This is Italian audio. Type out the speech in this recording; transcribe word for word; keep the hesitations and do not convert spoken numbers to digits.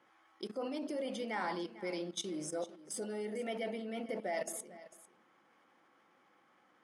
I commenti originali, per inciso, sono irrimediabilmente persi.